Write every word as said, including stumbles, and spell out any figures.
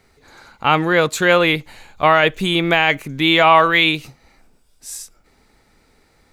I'm real Trilly. R I P Mac D R E.